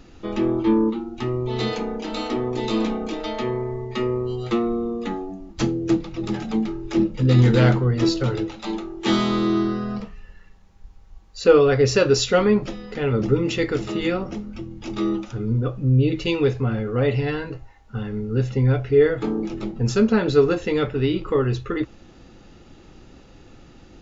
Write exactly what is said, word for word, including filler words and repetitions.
And then you're back where you started. So like I said, the strumming, kind of a boom chicka feel. I'm muting with my right hand. I'm lifting up here. And sometimes the lifting up of the E chord is pretty